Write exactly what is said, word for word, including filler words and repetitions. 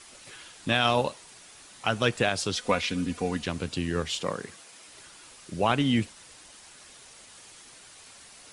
Now, I'd like to ask this question before we jump into your story. Why do you